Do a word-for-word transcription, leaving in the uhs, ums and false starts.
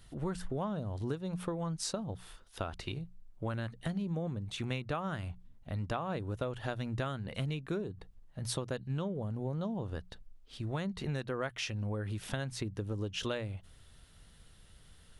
"Worthwhile living for oneself," thought he, "when at any moment you may die, and die without having done any good, and so that no one will know of it." He went in the direction where he fancied the village lay.